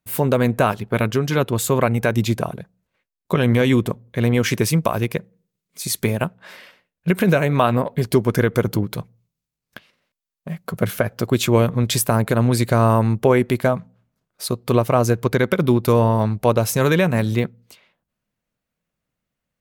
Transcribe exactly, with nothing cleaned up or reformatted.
fondamentali per raggiungere la tua sovranità digitale. Con il mio aiuto e le mie uscite simpatiche, si spera, riprenderai in mano il tuo potere perduto. Ecco, perfetto, qui ci, vuole, ci sta anche una musica un po' epica, sotto la frase il potere perduto, un po' da Signore degli Anelli.